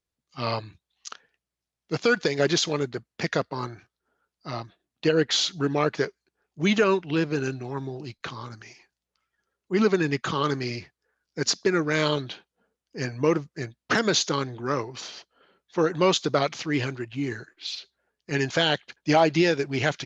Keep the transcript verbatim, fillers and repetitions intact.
Um, the third thing, I just wanted to pick up on um, Derek's remark that we don't live in a normal economy. We live in an economy that's been around and motive and premised on growth for at most about three hundred years. And in fact, the idea that we have to